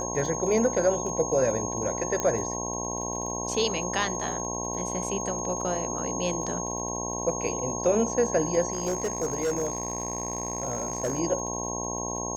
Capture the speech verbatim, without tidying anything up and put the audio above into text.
Les recomiendo que hagamos un poco de aventura. ¿Qué te parece? Sí, me encanta. Necesito un poco de movimiento. Ok, entonces al día siguiente podríamos uh, salir